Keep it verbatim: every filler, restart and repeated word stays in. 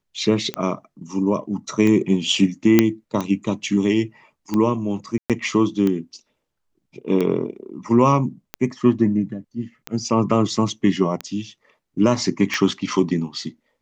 cherche à vouloir outrer, insulter, caricaturer, vouloir montrer quelque chose de... Euh, vouloir quelque chose de négatif, un sens, dans le sens péjoratif, là, c'est quelque chose qu'il faut dénoncer.